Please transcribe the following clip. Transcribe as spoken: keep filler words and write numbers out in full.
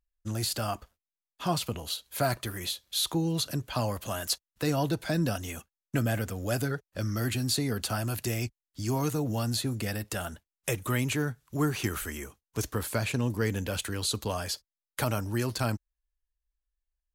stop. Hospitals, factories, schools, and power plants, they all depend on you. No matter the weather, emergency, or time of day, you're the ones who get it done. At Grainger, we're here for you with professional-grade industrial supplies. Count on real-time